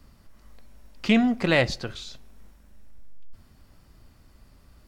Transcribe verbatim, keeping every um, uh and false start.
Kim Kleisters